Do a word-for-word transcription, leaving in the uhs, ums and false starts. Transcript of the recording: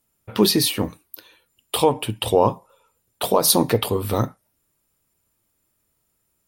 Possession trente-trois trois cent quatre-vingts